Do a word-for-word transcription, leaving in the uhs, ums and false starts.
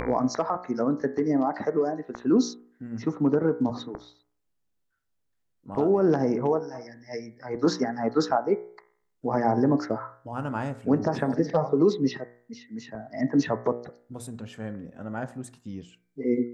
وانصحك لو انت الدنيا معاك حلوه يعني في الفلوس، مم. شوف مدرب مخصوص، ما هو اللي هي هو اللي هي يعني هي- هيدوس يعني هيدوس عليك وهيعلمك صح. ما انا معايا وانت فلوس. عشان بتدفع فلوس مش هت... مش مش ه... يعني انت مش هتبطل. بص انت مش فاهمني، انا معايا فلوس كتير، إيه